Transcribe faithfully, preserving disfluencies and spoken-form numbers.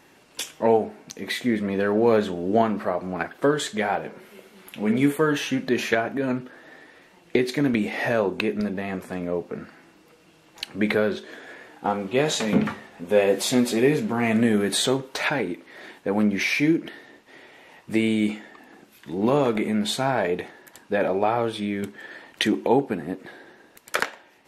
Oh, excuse me, there was one problem when I first got it. When you first shoot this shotgun, it's going to be hell getting the damn thing open. Because I'm guessing that since it is brand new, it's so tight that when you shoot, the lug inside that allows you to open it